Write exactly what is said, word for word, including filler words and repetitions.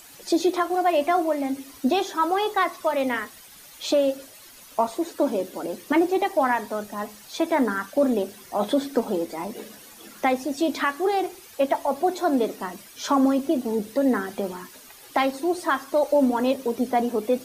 শ্রী শ্রী ঠাকুর আবার এটাও বললেন, যে সময়ে কাজ করে না সে অসুস্থ হয়ে পড়ে, মানে যেটা করার দরকার সেটা না করলে অসুস্থ হয়ে যায়। তাই শ্রী শ্রী ঠাকুরের এটা অপছন্দের কাজ, সময়কে গুরুত্ব না দেওয়া। তাই সুস্বাস্থ্য ও মনের অধিকারী হতে